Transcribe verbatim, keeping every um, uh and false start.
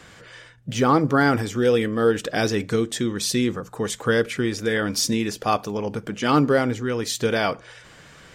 John Brown has really emerged as a go-to receiver. Of course, Crabtree is there and Snead has popped a little bit, but John Brown has really stood out.